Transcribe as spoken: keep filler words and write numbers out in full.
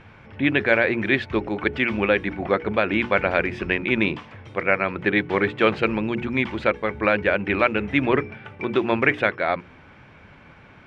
Di negara Inggris, toko kecil mulai dibuka kembali pada hari Senin ini. Perdana Menteri Boris Johnson mengunjungi pusat perbelanjaan di London Timur untuk memeriksa keamanan.